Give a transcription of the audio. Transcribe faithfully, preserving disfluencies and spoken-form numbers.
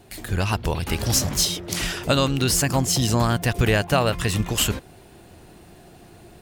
que le rapport était consenti. Un homme de cinquante-six ans interpellé à Tarbes après une course